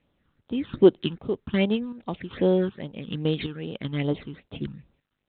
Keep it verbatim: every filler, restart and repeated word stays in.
This would include planning officers and an imagery analysis team.